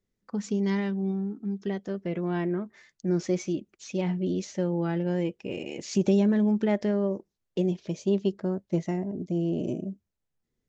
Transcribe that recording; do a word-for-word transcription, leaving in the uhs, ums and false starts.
cocinar algún un plato peruano. No sé si, si has visto o algo de que si te llama algún plato en específico de, esa- de,